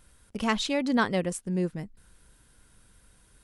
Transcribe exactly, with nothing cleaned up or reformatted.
The cashier did not notice the movement.